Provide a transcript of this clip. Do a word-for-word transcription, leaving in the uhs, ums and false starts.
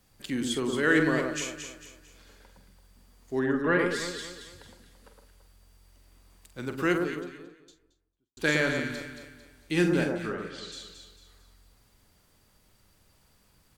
Thank you so very much for your grace and the privilege to stand in that grace.